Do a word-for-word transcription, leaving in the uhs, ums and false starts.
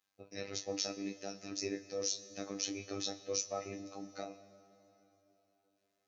És responsabilitat dels directors d'aconseguir que els actors parlin com cal.